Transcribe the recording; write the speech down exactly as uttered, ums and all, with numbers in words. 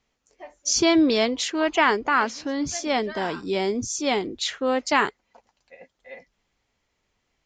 千绵车站大村线的沿线车站。